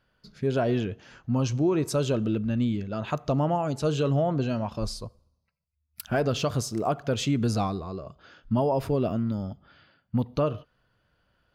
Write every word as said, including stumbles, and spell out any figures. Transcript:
فيرجع يجي ومجبور يتسجل باللبنانية لأن حتى ما معه يتسجل هون بجامعة خاصة. هيدا الشخص الأكتر شي بزعل على موقفه لأنه مضطر.